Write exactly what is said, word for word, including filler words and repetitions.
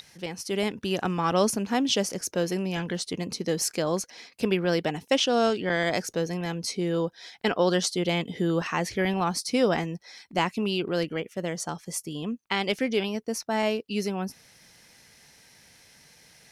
advanced student be a model, sometimes just exposing the younger student to those skills can be really beneficial. You're exposing them to an older student who has hearing loss too, and that can be really great for their self-esteem. And if you're doing it this way, using one